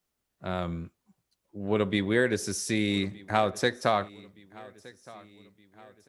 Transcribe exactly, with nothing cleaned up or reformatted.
Um, what'll be weird is to see how TikTok